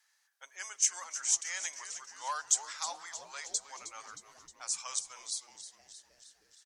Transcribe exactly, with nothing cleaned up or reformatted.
An immature understanding with regard to how we relate to one another as husbands